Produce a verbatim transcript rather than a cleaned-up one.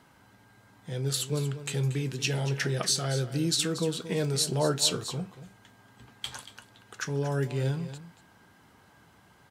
And this one can be the geometry outside of these circles and this large circle. Control R again.